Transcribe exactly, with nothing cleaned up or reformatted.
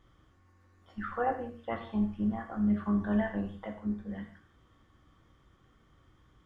Se fue a vivir a Argentina, donde fundó la Revista Cultural.